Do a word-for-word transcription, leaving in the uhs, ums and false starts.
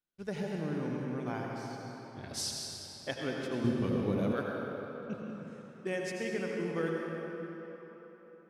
For the heaven room, relax. Yes. Have a chalupa or whatever. Dan, speaking of Uber,